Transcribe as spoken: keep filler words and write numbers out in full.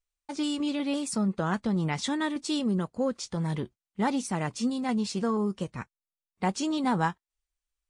ジーミル・レイソンと後にナショナルチームのコーチとなるラリサ・ラチニナに指導を受けた。ラチニナは